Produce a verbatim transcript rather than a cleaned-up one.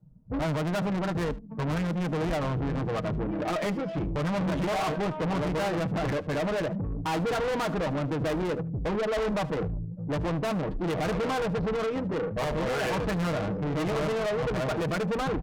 En cualquier caso, yo creo que como hay niños todavía vamos a ir en vacaciones. Ah, eso sí, ponemos música, ha puesto música y ya está. Pero, pero vamos a ver, ayer habló Macron, antes de ayer, hoy ha hablado Mbappé, lo contamos, ¿y le parece mal a ese señor oyente? No, señora, señora oyente, ¿le parece mal?